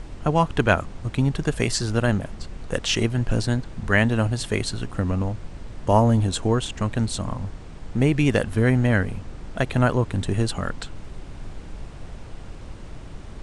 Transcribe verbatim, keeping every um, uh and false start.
I walked about, looking into the faces that I met, that shaven peasant, branded on his face as a criminal, bawling his hoarse, drunken song. Maybe that very Mary. I cannot look into his heart.